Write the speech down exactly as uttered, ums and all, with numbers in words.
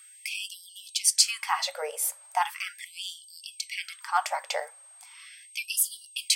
just two categories, that of employee, independent contractor. There is an